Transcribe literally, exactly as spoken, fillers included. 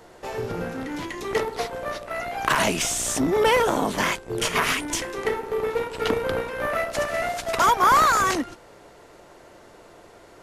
I smell that cat. Come on!